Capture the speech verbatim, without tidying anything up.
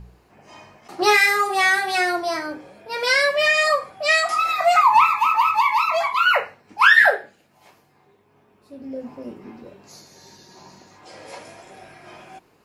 Meow, meow, meow, meow. Meow, meow, meow. Meow, meow, meow, meow, meow, meow, meow, meow. Silly baby.